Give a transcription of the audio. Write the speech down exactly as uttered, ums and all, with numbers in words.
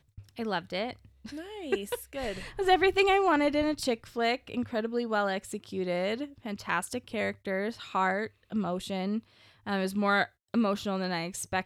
I loved it. Nice. Good. It was everything I wanted in a chick flick. Incredibly well executed. Fantastic characters, heart, emotion. Um, it was more emotional than I expected.